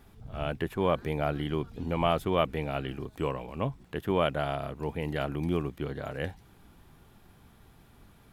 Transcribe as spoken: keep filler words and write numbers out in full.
အာတချို့ကဘင်္ဂါလီလို့မြန်မာအစိုးရဘင်္ဂါလီလို့ပြောတော့ဗောနော်တချို့ကဒါရိုဟင်ဂျာလူမျိုးလို့ပြောကြတယ်